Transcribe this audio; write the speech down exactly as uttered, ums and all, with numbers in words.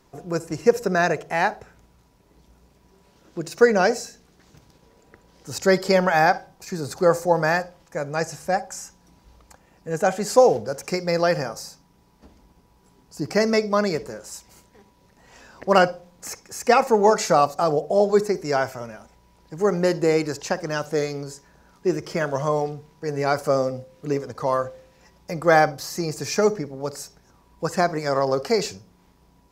with the Hipstamatic app, which is pretty nice. The straight camera app, shoots in square format, it's got nice effects, and it's actually sold. That's Cape May Lighthouse. So you can make money at this. When I scout for workshops, I will always take the iPhone out. If we're midday just checking out things, leave the camera home, bring the iPhone, leave it in the car, and grab scenes to show people what's, what's happening at our location.